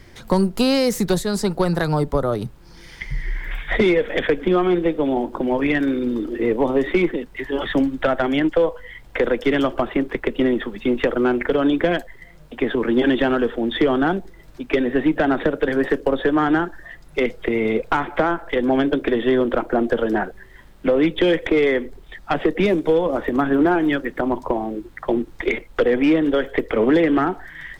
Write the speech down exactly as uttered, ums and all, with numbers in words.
¿Con qué situación se encuentran hoy por hoy? Sí, efectivamente, como, como bien eh, vos decís, es, es un tratamiento que requieren los pacientes que tienen insuficiencia renal crónica y que sus riñones ya no le funcionan y que necesitan hacer tres veces por semana este, hasta el momento en que les llegue un trasplante renal. Lo dicho es que hace tiempo, hace más de un año que estamos con, con eh, previendo este problema